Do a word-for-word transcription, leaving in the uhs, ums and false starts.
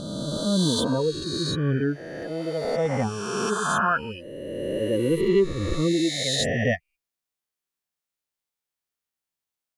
Uh, smell it through the cylinder, turned it upside down, smartly. As I lifted it and pounded it against the deck.